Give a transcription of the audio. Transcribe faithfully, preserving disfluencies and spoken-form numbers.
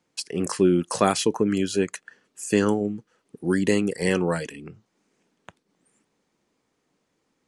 include classical music, film, reading and writing.